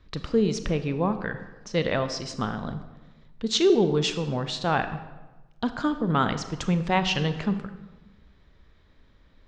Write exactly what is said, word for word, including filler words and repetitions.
"To please Peggy Walker," said Elsie, smiling. "But you will wish for more style, a compromise between fashion and comfort."